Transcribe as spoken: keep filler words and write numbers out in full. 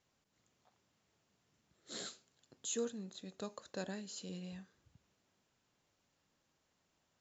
черный цветок вторая серия